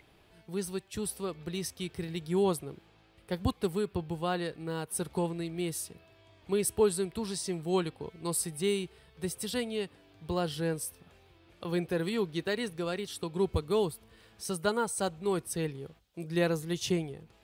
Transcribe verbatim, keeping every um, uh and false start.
вызвать чувства, близкие к религиозным, как будто вы побывали на церковной мессе. Мы используем ту же символику, но с идеей достижения блаженства. В интервью гитарист говорит, что группа Ghost создана с одной целью – для развлечения.